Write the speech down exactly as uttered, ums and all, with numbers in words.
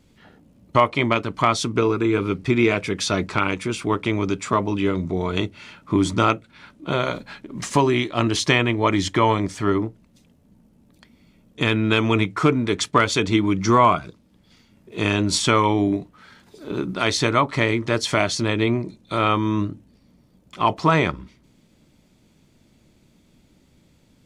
talking about the possibility of a pediatric psychiatrist working with a troubled young boy who's not uh, fully understanding what he's going through. And then when he couldn't express it, he would draw it. And so uh, I said, okay, that's fascinating. Um, I'll play him.